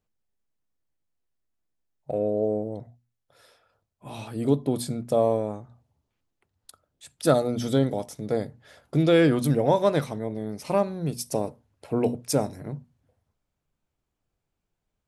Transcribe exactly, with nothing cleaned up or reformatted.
어, 아, 이것도 진짜 쉽지 않은 주제인 것 같은데. 근데 요즘 영화관에 가면은 사람이 진짜 별로 없지 않아요?